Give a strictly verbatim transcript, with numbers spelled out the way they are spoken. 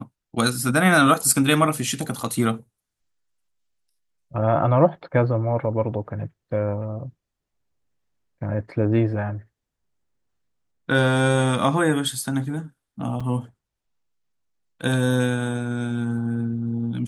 وصدقني انا رحت اسكندريه مره في الشتاء، كانت خطيره. آه، انا رحت كذا مرة برضو، كانت آه، كانت لذيذة يعني. اه اهو يا باشا، استنى كده. اهو. آه